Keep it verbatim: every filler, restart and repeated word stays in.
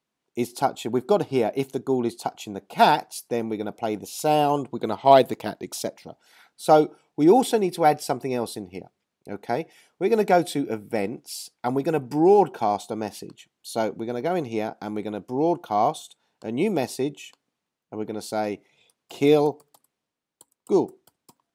is touching, we've got here, if the ghoul is touching the cat, then we're going to play the sound, we're going to hide the cat, et cetera. So we also need to add something else in here, okay? We're going to go to events, and we're going to broadcast a message. So we're going to go in here, and we're going to broadcast a new message, and we're going to say, kill ghoul.